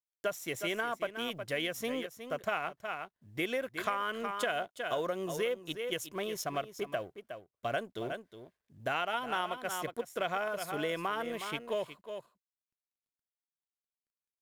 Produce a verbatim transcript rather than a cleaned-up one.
तस्य सेनापति जयसिंह तथा दिलिर् खान् च औरङ्गजेब इत्यस्मै समर्पितौ, परन्तु दारा नामकस्य पुत्रः सुलेमान शिकोह